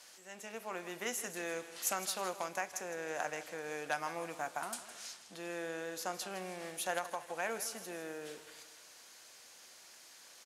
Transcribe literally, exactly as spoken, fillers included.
Les intérêts pour le bébé, c'est de sentir le contact avec la maman ou le papa, de sentir une chaleur corporelle aussi, de